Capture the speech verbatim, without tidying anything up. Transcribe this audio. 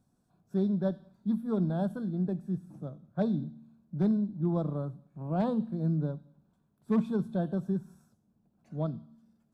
saying that if your nasal index is uh, high, then your uh, rank in the social status is one.